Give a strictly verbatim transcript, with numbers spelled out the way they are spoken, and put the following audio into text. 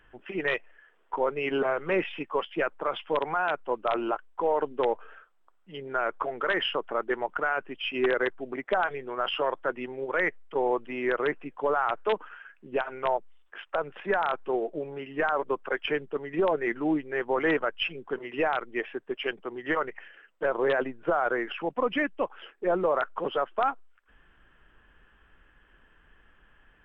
Infine, con il Messico si è trasformato dall'accordo in congresso tra democratici e repubblicani in una sorta di muretto, di reticolato. Gli hanno stanziato un miliardo trecento milioni, lui ne voleva cinque miliardi e settecento milioni per realizzare il suo progetto. E allora cosa fa?